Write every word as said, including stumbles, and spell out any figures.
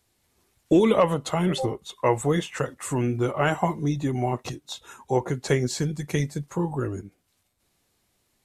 All other time slots are voice-tracked from the iHeartMedia markets or contain syndicated programming.